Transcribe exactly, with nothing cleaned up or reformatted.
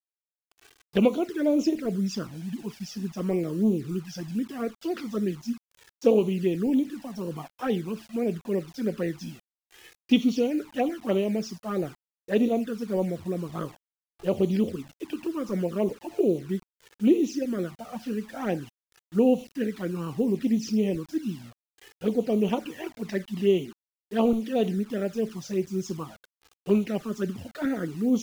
Democratic Alliance e tla buisana le diofisiri tsa Mangaung ho lokisa dimetara tsohle tsa metsi tse robehileng le ho netefatsa hore baahi ba fumana dikoloto tse nepahetseng. Tefiso ya nakwana ya masepala ya diranta tse ka bang makgolo a mararo ya kgwedi le kgwedi e totobatsa moralo o mobe mme e siya malapa a ferekane le ho ferekanywa haholo ke ditshenyehelo tse ding. Re kopa mehato e potlakileng ya ho nkela dimetara tse fosahetseng sebaka, ho ntlafatsa dikgokahanyo le ho